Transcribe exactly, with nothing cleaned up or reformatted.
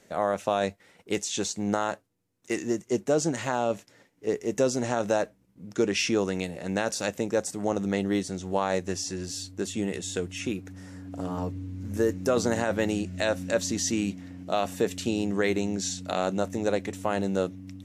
R F I. It's just not. It it, it doesn't have it, it doesn't have that good a shielding in it, and that's I think that's the, one of the main reasons why this is this unit is so cheap. Uh, that doesn't have any F, FCC uh, fifteen ratings. Uh, nothing that I could find in the